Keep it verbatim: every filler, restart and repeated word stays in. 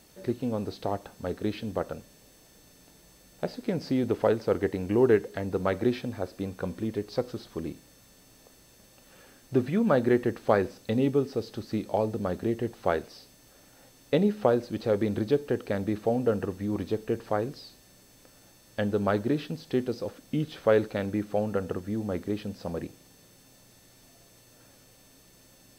clicking on the Start Migration button. As you can see, the files are getting loaded and the migration has been completed successfully. The View Migrated Files enables us to see all the migrated files. Any files which have been rejected can be found under View Rejected Files, and the migration status of each file can be found under View Migration Summary.